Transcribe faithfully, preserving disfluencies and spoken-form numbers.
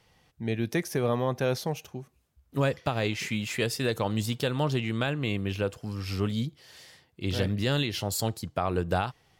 Mais le texte est vraiment intéressant, je trouve. Ouais, pareil, je suis, je suis assez d'accord. Musicalement, j'ai du mal, mais, mais je la trouve jolie. Et ouais. J'aime bien les chansons qui parlent d'art.